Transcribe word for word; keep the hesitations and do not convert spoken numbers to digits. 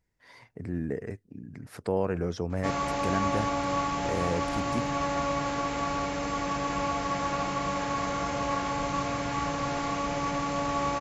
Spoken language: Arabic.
ال- الفطار، العزومات، الكلام ده آه، بتديك.